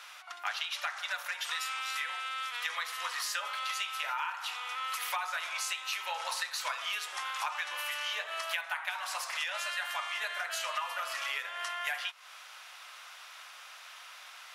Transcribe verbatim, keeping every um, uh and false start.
A gente está aqui na frente desse museu, tem uma exposição que dizem que é arte, que faz aí um incentivo ao homossexualismo, à pedofilia, que é atacar nossas crianças e a família tradicional brasileira. E a gente